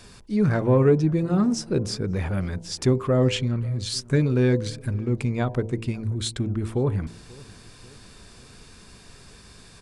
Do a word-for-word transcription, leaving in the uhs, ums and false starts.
You have already been answered, said the hermit, still crouching on his thin legs and looking up at the king who stood before him.